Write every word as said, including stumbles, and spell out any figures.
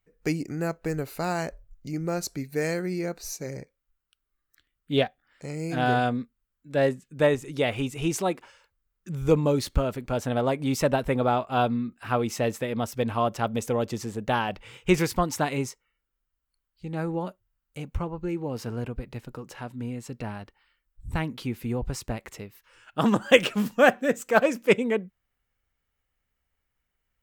beaten up in a fight, you must be very upset. Yeah. Anger. Um, there's, there's, yeah, he's, he's like the most perfect person ever. Like you said that thing about um how he says that it must have been hard to have Mister Rogers as a dad. His response to that is, you know what? It probably was a little bit difficult to have me as a dad. Thank you for your perspective. I'm like, when this guy's being a